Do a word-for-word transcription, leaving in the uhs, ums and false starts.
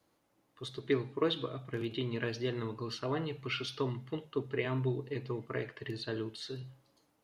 Поступила просьба о проведении раздельного голосования по шестому пункту преамбулы этого проекта резолюции.